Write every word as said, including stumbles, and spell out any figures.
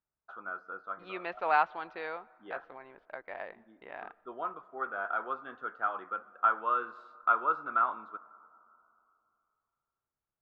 one I was, I was talking you about. You missed the last one too? Yeah. That's the one you missed. Okay. Yeah. The, the one before that, I wasn't in totality, but I was I was in the mountains with